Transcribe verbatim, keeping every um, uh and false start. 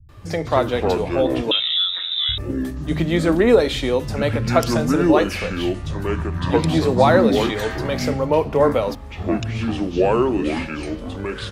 project to a whole new level. You could use a relay shield to make a touch-sensitive light switch. You could use a wireless shield to make some remote doorbells. You could use a wireless shield to make